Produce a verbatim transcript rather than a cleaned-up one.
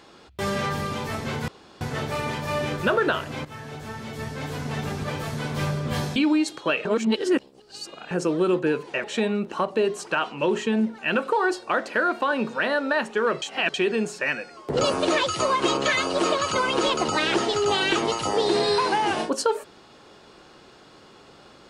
Number nine. Pee-wee's Playhouse has a little bit of action, puppets, stop motion, and of course, our terrifying Grand Master of Hatchet Insanity. What's so f